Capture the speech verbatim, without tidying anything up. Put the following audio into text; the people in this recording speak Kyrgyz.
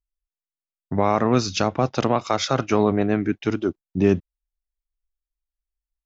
Баарыбыз жапа-тырмак ашар жолу менен бүтүрдүк, — деди.